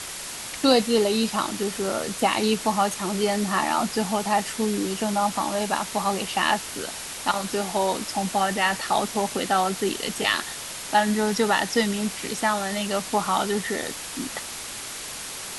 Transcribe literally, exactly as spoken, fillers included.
设计了一场就是假意富豪强奸他，然后最后他出于正当防卫把富豪给杀死，然后最后从富豪家逃脱回到了自己的家，完了之后就把罪名指向了那个富豪，就是